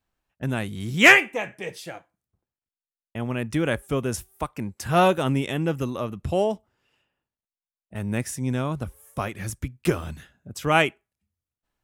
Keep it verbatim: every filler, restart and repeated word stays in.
And I yank that bitch up. And when I do it, I feel this fucking tug on the end of the of the pole. And next thing you know, the fight has begun. That's right.